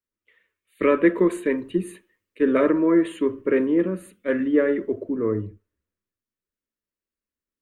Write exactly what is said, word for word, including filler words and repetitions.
Fradeko sentis, ke larmoj supreniras al liaj okuloj.